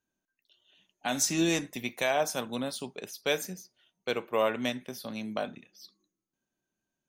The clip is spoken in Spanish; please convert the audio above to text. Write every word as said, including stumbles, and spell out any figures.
Han sido identificadas algunas subespecies, pero probablemente son inválidas.